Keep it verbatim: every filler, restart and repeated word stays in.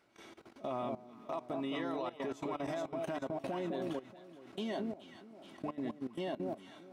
uh, up in the air like this. I want to have them kind of pointed in, pointed in.